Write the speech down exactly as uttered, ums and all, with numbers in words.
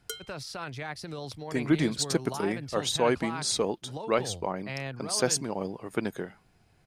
The ingredients typically are soybean, salt, rice wine, and sesame oil or vinegar.